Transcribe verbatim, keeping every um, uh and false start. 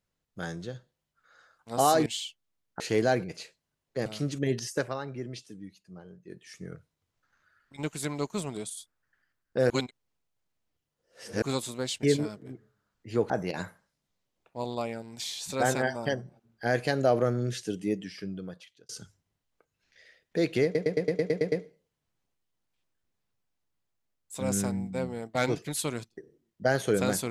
bence. A Nasılmış? şeyler geç. Yani Ha. ikinci mecliste falan girmiştir büyük ihtimalle diye düşünüyorum. bin dokuz yüz yirmi dokuz mu diyorsun? Evet. bin dokuz yüz otuz beşmiş yirmi abi. Yok hadi ya. Vallahi yanlış. Sıra Ben sende abi. erken erken davranılmıştır diye düşündüm açıkçası. Peki. Sıra sende Hmm, mi? Ben dur. kim soruyor? Ben soruyorum Sen ben. sor.